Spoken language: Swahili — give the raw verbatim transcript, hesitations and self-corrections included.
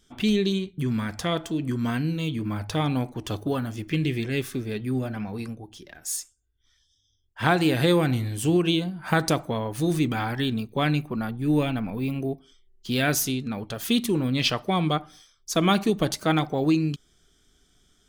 Pili, Jumatatu, Jumanne, Jumatano kutakuwa na vipindi virefu vya jua na mawingu kiasi. Hali ya hewa ni nzuri hata kwa wavuvi baharini, kwani kuna jua na mawingu kiasi, na utafiti unaonyesha kwamba samaki hupatikana kwa wingi